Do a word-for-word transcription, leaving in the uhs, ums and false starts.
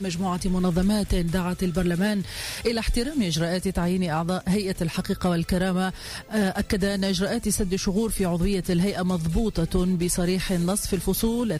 مجموعة منظمات دعت البرلمان إلى احترام إجراءات تعيين أعضاء هيئة الحقيقة والكرامة. أكد أن إجراءات سد شغور في عضوية الهيئة مضبوطة بصريح النص في الفصول